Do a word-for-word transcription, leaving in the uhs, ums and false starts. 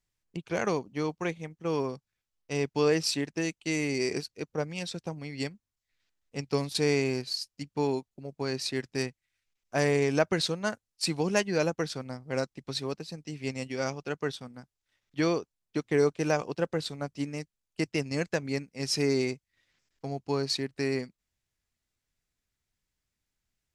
Y claro, yo por ejemplo eh, puedo decirte que es- eh, para mí eso está muy bien. Entonces, tipo, ¿cómo puedo decirte? Eh, la persona, si vos le ayudas a la persona, ¿verdad? Tipo, si vos te sentís bien y ayudas a otra persona, yo, yo creo que la otra persona tiene que tener también ese, ¿cómo puedo decirte?